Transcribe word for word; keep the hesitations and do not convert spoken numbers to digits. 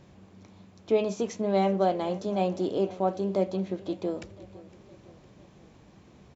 twenty six November nineteen ninety eight fourteen thirteen fifty two